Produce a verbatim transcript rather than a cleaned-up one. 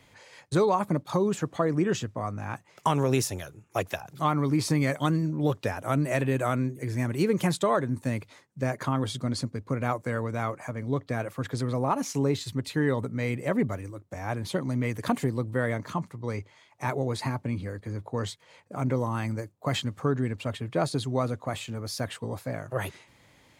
Zoe often opposed her party leadership on that. On releasing it like that. On releasing it, unlooked at, unedited, unexamined. Even Ken Starr didn't think that Congress was going to simply put it out there without having looked at it first, because there was a lot of salacious material that made everybody look bad and certainly made the country look very uncomfortably at what was happening here. Because, of course, underlying the question of perjury and obstruction of justice was a question of a sexual affair. Right.